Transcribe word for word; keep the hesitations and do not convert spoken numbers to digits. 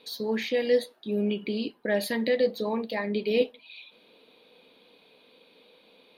Socialist Unity presented its own candidate,